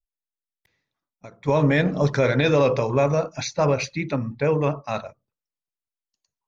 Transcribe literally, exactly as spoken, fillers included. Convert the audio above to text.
Actualment el carener de la teulada està bastit amb teula àrab.